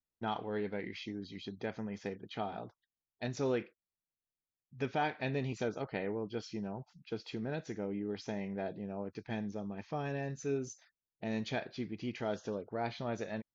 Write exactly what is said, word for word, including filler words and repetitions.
not worry about your shoes. You should definitely save the child. And so like the fact, and then he says, okay, well, just, you know, just two minutes ago, you were saying that, you know, it depends on my finances. And then ChatGPT tries to like rationalize it. And